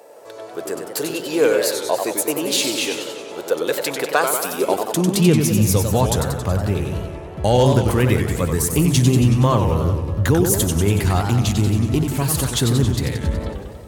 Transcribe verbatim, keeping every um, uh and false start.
Within three years of its initiation, with a lifting capacity of two T M Cs of water per day. All the credit for this engineering marvel goes to Megha Engineering Infrastructure Limited.